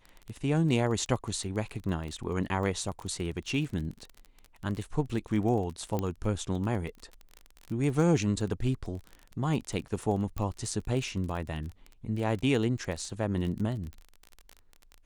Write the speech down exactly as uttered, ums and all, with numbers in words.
If the only aristocracy recognised were an aristocracy of achievement, and if public rewards followed personal merit, the reversion to the people might take the form of participation by them in the ideal interests of eminent men.